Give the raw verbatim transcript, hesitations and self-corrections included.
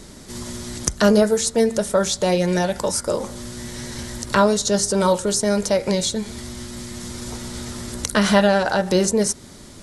I never spent the first day in medical school. I was just an ultrasound technician. I had a, a business